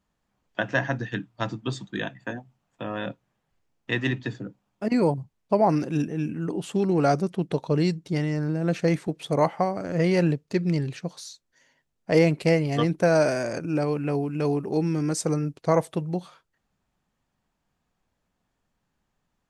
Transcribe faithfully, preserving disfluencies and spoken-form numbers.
هتلاقي حد حلو هتتبسطوا يعني، فاهم؟ فهي دي اللي بتفرق. ايوه طبعا، ال ال الاصول والعادات والتقاليد يعني اللي انا شايفه بصراحة هي اللي بتبني الشخص ايا كان. يعني بالظبط. انت لو لو لو الام مثلا بتعرف تطبخ